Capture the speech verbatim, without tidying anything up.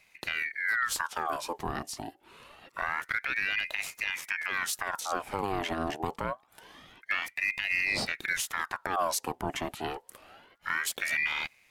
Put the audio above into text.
tej svetovej situácii. A v prípade Jana Konstantina starca Fariáša Alžbeta, a v prípade Isusa Krista to pánske počatie, skrze